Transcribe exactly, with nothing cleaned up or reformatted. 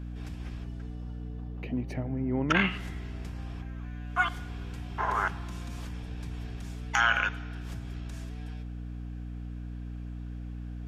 Can you tell me your name?